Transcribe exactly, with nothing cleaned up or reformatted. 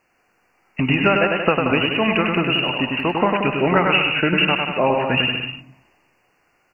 In dieser letzteren Richtung dürfte sich auch die Zukunft des ungarischen Filmschaffens ausrichten.